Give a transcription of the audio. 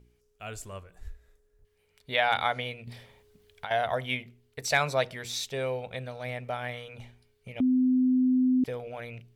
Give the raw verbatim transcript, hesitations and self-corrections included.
I just love it. Yeah, I mean, are you? It sounds like you're still in the land buying, you know, still wanting